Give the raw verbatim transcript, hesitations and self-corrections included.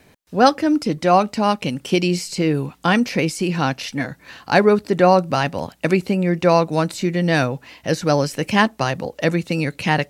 Welcome to Dog Talk and Kitties Too. I'm Tracy Hotchner. I wrote the Dog Bible, Everything Your Dog Wants You to Know, as well as the Cat Bible, Everything Your Cat